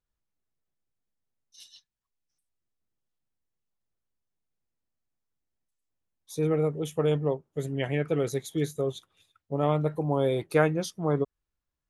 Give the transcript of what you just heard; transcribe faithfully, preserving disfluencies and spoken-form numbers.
Sí, es verdad. Pues, por ejemplo, pues imagínate lo de Sex Pistols, una banda como de, ¿qué años? Como de los